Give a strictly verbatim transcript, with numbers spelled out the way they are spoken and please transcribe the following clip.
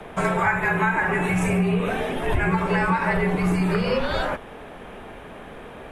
Suku agama ada di sini, nama ulama ada di sini.